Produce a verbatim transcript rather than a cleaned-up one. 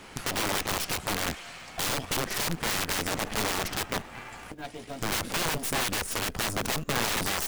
Präsidenten Hauses